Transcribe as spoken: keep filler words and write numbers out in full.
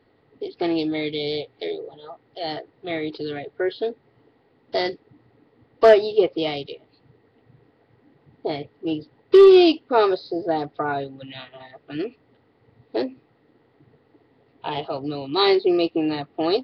He's going to get married to everyone else, uh, married to the right person. And, but you get the idea. And makes big promises that probably would not happen. And I hope no one minds me making that point.